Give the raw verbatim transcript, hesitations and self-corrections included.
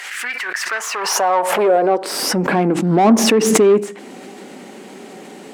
free to express yourself. We are not some kind of monster state.